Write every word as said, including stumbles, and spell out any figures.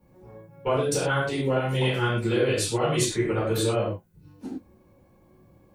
Well done to Andy, Rami, and Lewis. Rami's creeping up as well.